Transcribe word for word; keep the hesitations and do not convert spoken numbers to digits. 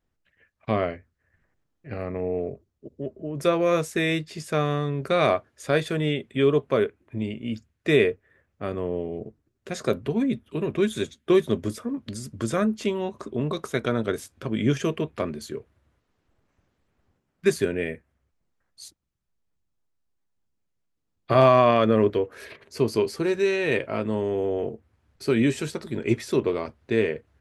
はい。あの、お小沢誠一さんが最初にヨーロッパに行って、あの、確かドイツ、ドイツで、ドイツのブザン、ブザンチン音楽音楽祭かなんかです。多分優勝を取ったんですよ。ですよね。ああ、なるほど。そうそう。それで、あの、そう優勝した時のエピソードがあって、